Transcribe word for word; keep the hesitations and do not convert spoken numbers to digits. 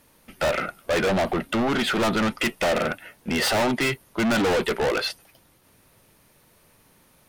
kitarr, vaid oma kultuuri sulandunud kitarr nii soundi kui meloodia poolest.